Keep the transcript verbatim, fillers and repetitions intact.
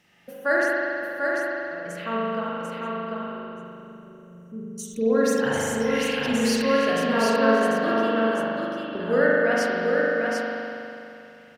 First, first is how God is how God restores us. He restores us. He restores us. Looking on us. Looking. The word rest. Word rest.